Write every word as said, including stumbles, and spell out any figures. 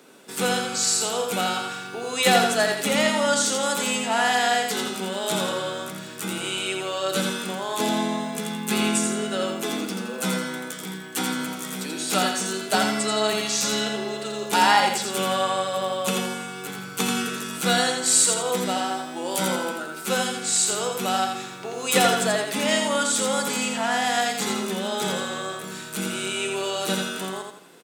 分手吧，不要再骗我说你还爱着我，你我的梦彼此都不懂，就算是当作一时糊涂爱错。分手吧，我们分手吧，不要再骗我说你还爱着我。